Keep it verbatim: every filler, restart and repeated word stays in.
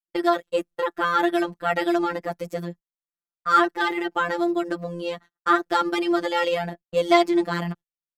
നാട്ടുകാർ എത്ര കാറുകളും കടകളുമാണ് കത്തിച്ചത്. ആൾക്കാരുടെ പണവും കൊണ്ട് മുങ്ങിയ ആ കമ്പനി മുതലാളിയാണ് എല്ലാറ്റിനും കാരണം.